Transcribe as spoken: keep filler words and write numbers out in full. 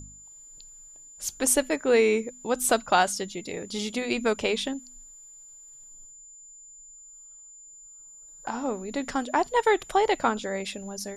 Specifically, what subclass did you do? Did you do evocation? Oh, we did conjure. I've never played a conjuration wizard.